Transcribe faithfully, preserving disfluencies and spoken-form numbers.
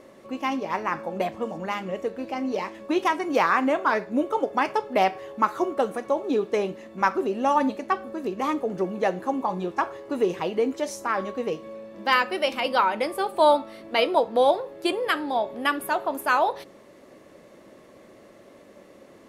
Quý khán giả làm còn đẹp hơn Mộng Lan nữa thưa quý khán giả. Quý khán thính giả nếu mà muốn có một mái tóc đẹp mà không cần phải tốn nhiều tiền, mà quý vị lo những cái tóc của quý vị đang còn rụng dần, không còn nhiều tóc, quý vị hãy đến Just Style nha quý vị. Và quý vị hãy gọi đến số phone bảy một bốn chín năm một năm sáu không sáu.